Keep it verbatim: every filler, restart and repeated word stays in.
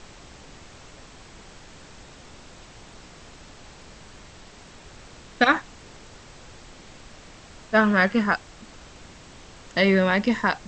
صح. صح، معاكي حق. ايوه، معاكي حق.